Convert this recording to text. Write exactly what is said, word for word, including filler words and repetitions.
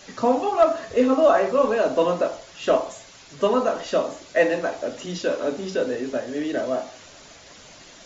Confirm lah. Eh hello, I gonna wear a Donald Duck shorts, Donald Duck shorts, and then like a T-shirt, a T-shirt that is like maybe like what,